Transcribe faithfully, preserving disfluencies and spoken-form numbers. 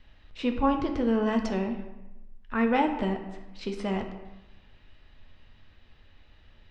She pointed to the letter. "I read that," she said.